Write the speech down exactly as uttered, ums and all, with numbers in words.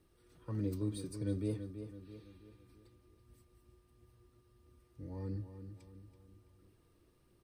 how many loops it's going to be. One.